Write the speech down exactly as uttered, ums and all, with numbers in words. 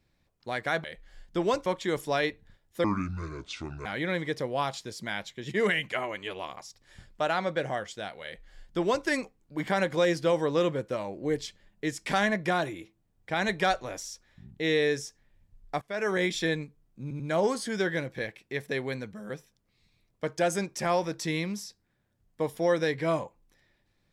Like, I, the one booked you a flight thirty minutes from now. You don't even get to watch this match because you ain't going, you lost. But I'm a bit harsh that way. The one thing we kind of glazed over a little bit, though, which is kind of gutty, kind of gutless, is a federation knows who they're going to pick if they win the berth, but doesn't tell the teams before they go.